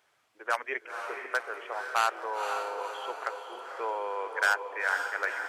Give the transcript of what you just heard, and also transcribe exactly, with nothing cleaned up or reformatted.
Dobbiamo dire che questo aspetto riusciamo a farlo soprattutto grazie anche all'aiuto